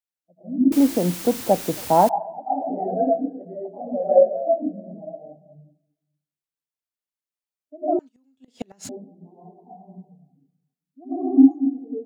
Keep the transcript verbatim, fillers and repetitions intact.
Jugendliche in Stuttgart gefragt, Kinder und Jugendliche lassen